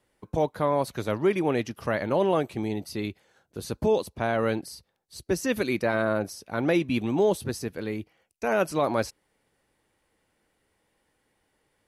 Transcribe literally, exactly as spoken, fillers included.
a podcast because I really wanted to create an online community that supports parents, specifically dads, and maybe even more specifically, dads like myself.